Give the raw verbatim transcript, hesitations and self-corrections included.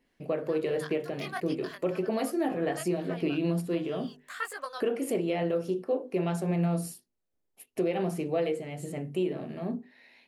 cuerpo y yo despierto en el tuyo. Porque como es una relación la que vivimos tú y yo, creo que sería lógico que más o menos estuviéramos iguales en ese sentido, ¿no?